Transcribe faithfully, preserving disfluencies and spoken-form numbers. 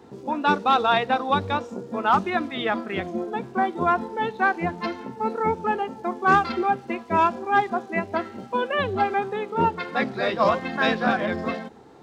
Un dar balaida ruokas, un abiem bija prieks meklējot mežā riekas, un rūklenes turklāt ļoti kā traivas lietas, un ellēmēm bija klāt meklējot mežā riekas.